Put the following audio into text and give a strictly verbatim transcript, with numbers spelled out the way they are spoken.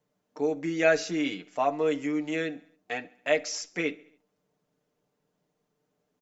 Kobayashi Farmer Union and Acexspade